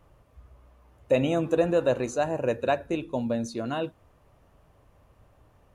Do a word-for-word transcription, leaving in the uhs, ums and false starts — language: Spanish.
Tenía un tren de aterrizaje retráctil convencional.